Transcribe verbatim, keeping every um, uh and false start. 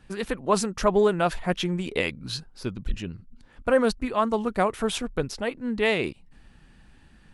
"As if it wasn't trouble enough hatching the eggs," said the pigeon. "But I must be on the lookout for serpents night and day."